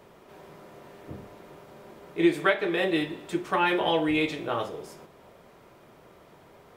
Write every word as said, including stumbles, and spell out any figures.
It is recommended to prime all reagent nozzles.